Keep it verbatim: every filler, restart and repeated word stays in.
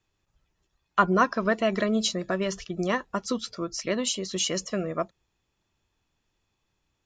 Однако в этой ограниченной повестке дня отсутствуют следующие существенные вопросы.